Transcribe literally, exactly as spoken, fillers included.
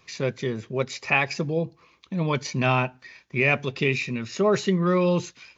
such as what's taxable and what's not, the application of sourcing rules,